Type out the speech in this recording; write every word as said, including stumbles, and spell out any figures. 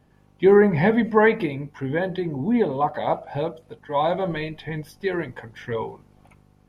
During heavy braking, preventing wheel lock-up helps the driver maintain steering control.